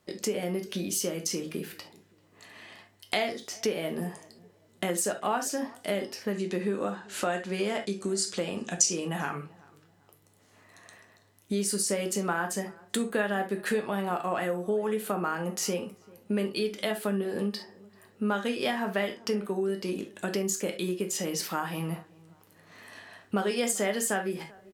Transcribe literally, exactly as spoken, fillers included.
det andet gives jer i tilgift. Alt det andet, altså også alt, hvad vi behøver for at være i Guds plan og tjene ham. Jesus sagde til Martha, du gør dig bekymringer og er urolig for mange ting, men et er fornødent. Maria har valgt den gode del, og den skal ikke tages fra hende. Maria satte sig ved